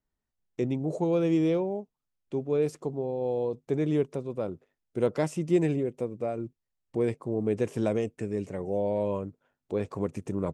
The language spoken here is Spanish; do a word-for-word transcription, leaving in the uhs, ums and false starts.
En ningún juego de video tú puedes como tener libertad total, pero acá sí tienes libertad total. Puedes como meterte en la mente del dragón, puedes convertirte en una